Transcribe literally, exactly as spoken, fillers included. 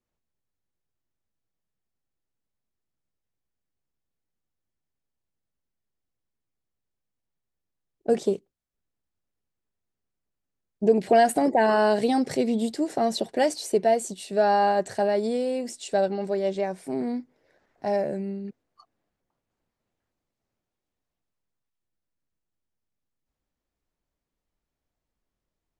Ok. Donc pour l'instant, t'as rien de prévu du tout. Enfin, sur place, tu sais pas si tu vas travailler ou si tu vas vraiment voyager à fond. Euh,